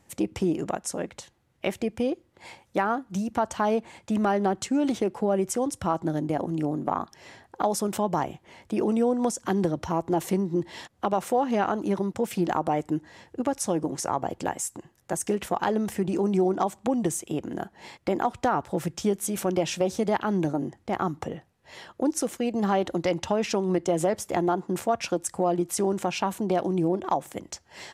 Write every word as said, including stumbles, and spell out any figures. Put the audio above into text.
F D P überzeugt. F D P? Ja, die Partei, die mal natürliche Koalitionspartnerin der Union war. Aus und vorbei. Die Union muss andere Partner finden, aber vorher an ihrem Profil arbeiten, Überzeugungsarbeit leisten. Das gilt vor allem für die Union auf Bundesebene. Denn auch da profitiert sie von der Schwäche der anderen, der Ampel. Unzufriedenheit und Enttäuschung mit der selbsternannten Fortschrittskoalition verschaffen der Union Aufwind.